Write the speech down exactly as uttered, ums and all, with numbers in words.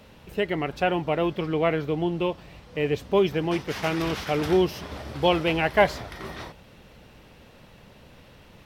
Que marcharon para outros lugares do mundo e despois de moitos anos algúns volven a casa.